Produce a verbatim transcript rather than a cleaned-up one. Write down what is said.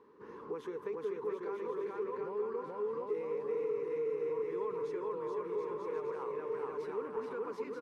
o en su defecto ir colocando módulos de hormigón, ¿no es cierto? Elaborado. Si bueno, un poquito de paciencia.